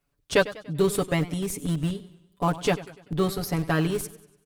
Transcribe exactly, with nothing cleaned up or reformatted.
چک دو سو پینتیس E B اور چک دو سو سینتالیس